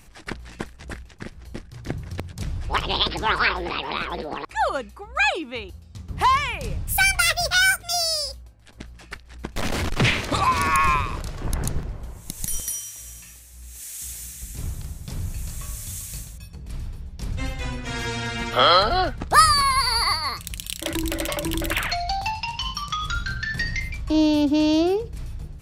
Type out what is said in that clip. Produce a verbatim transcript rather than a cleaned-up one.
Good gravy! Hey! Somebody help me! Ah! Huh? Ah! Mm-hmm.